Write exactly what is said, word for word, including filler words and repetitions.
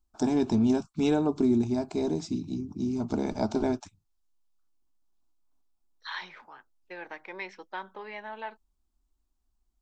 Atrévete, mira, mira lo privilegiada que eres y, y, y apre- atrévete. Ay, Juan, de verdad que me hizo tanto bien hablar.